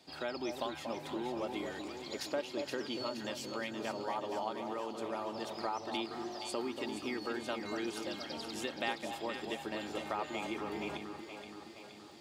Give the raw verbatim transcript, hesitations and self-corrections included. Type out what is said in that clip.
Incredibly functional tool, whether you're especially turkey hunting this spring. We've got a lot of logging roads around this property, so we can hear birds on the roost and zip back and forth to different ends of the property and get where we need to.